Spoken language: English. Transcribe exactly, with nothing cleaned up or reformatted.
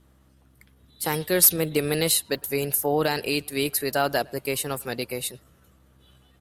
Chancres may diminish between four and eight weeks without the application of medication.